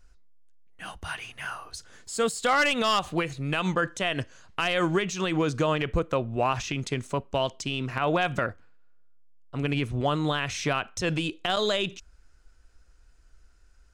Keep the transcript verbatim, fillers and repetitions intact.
Nobody knows. So starting off with number ten, I originally was going to put the Washington football team. However, I'm going to give one last shot to the L A